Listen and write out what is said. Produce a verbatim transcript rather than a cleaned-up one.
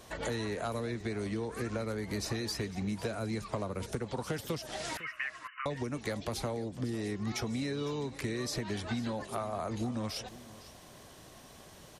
eh, árabe, pero yo el árabe que sé se limita a diez palabras. Pero por gestos... Bueno, que han pasado eh, mucho miedo, que se les vino a algunos